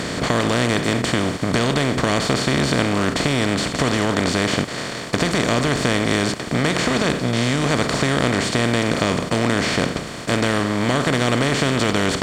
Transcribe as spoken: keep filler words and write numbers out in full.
parlaying it into building processes and routines for the organization. I think the other thing is make sure that you have a clear understanding of ownership. And there are marketing automations or there's